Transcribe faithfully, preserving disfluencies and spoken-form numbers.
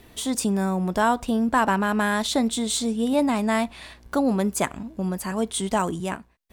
事情呢，我们都要听爸爸妈妈甚至是爷爷奶奶跟我们讲，我们才会知道一样。